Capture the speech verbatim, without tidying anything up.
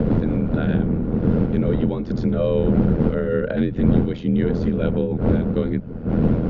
and um, you know, you wanted to know, or anything you wish you knew at sea level uh, going in?